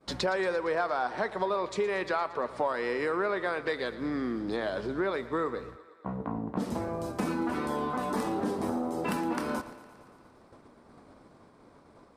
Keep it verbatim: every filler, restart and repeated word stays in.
To tell you that we have a heck of a little teenage opera for you. You're really gonna dig it. Mmm, yes, it's really groovy.